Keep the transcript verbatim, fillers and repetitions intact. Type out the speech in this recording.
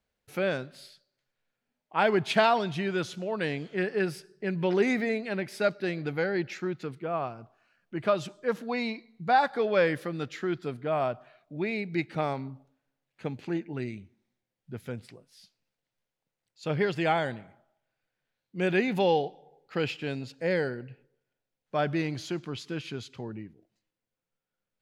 offense, I would challenge you this morning is in believing and accepting the very truth of God. Because if we back away from the truth of God, we become completely defenseless. So here's the irony. Medieval Christians erred by being superstitious toward evil.